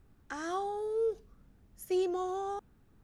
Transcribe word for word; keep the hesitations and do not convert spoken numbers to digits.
เอาสี่โมง